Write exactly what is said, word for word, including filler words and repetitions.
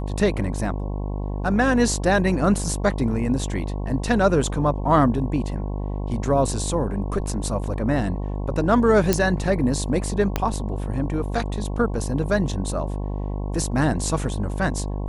To take an example, a man is standing unsuspectingly in the street, and ten others come up armed and beat him. He draws his sword and quits himself like a man, but the number of his antagonists makes it impossible for him to effect his purpose and avenge himself. This man suffers an offense,